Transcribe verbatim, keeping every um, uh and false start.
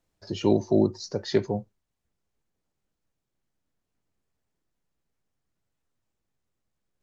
تشوفه وتستكشفه.